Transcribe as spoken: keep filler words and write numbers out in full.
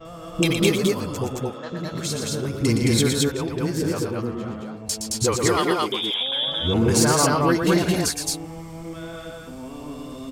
Give me, give me, give me. User, don't miss out. So if you're don't miss out on great weekends.